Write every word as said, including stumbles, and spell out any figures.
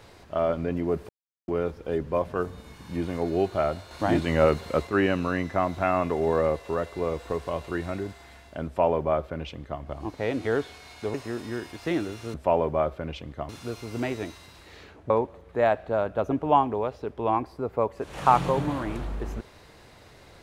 uh, and then you would with a buffer using a wool pad, right. using a, a three M marine compound or a Forecla Profile three hundred, and followed by a finishing compound. Okay, and here's, the, you're, you're seeing this. Is, followed by a finishing compound. This is amazing. Boat that uh, doesn't belong to us, it belongs to the folks at Taco Marine. It's